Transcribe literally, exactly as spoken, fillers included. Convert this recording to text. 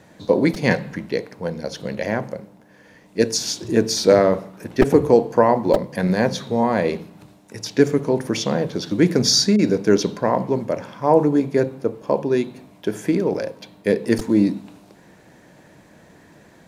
but we can't predict when that's going to happen. It's, it's uh, a difficult problem, and that's why it's difficult for scientists, because we can see that there's a problem, but how do we get the public to feel it? If we